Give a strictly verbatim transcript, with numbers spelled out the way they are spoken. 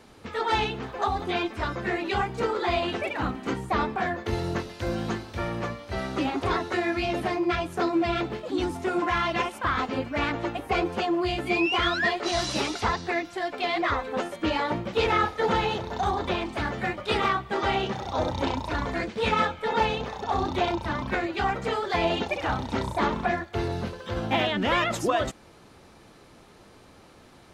The way, old and tougher, you're too late to come to supper. Dan Tucker is a nice old man. He used to ride our spotted ram. It sent him whizzing down the hill. Dan Tucker took an awful spill. Get out the way, old Dan Tucker, get out the way. Old Dan Tucker, get out the way. Old Dan Tucker, you're too late to come to supper. And that's what